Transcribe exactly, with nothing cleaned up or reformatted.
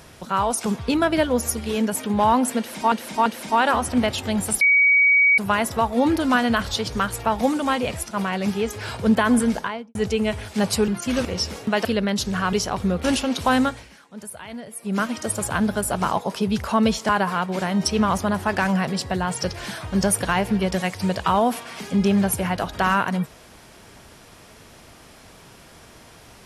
brauchst, um immer wieder loszugehen, dass du morgens mit Freude, Freude, Freude aus dem Bett springst, dass du weißt, warum du mal eine Nachtschicht machst, warum du mal die Extrameilen gehst, und dann sind all diese Dinge natürlich Ziele für dich, weil viele Menschen haben dich auch möglich schon Träume. Und das eine ist, wie mache ich das, das andere ist aber auch, okay, wie komme ich da, da habe oder ein Thema aus meiner Vergangenheit mich belastet. Und das greifen wir direkt mit auf, indem dass wir halt auch da an dem